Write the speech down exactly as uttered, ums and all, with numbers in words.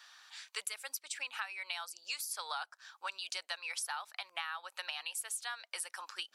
The difference between how your nails used to look when you did them yourself and now with the Mani system is a complete